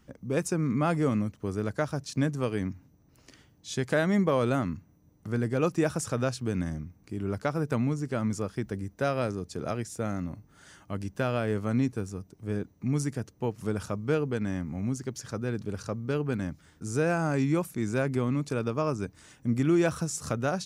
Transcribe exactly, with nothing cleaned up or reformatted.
בעצם מה הגאונות פה? זה לקחת שני דברים שקיימים בעולם, ולגלות יחס חדש ביניהם. כאילו לקחת את המוזיקה המזרחית, הגיטרה הזאת של אריסן, או, או הגיטרה היוונית הזאת, ומוזיקת פופ, ולחבר ביניהם, או מוזיקה פסיכדלית, ולחבר ביניהם. זה היופי, זה הגאונות של הדבר הזה. הם גילו יחס חדש,